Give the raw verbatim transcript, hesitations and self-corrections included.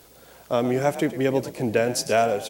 Um, you have to be able to condense data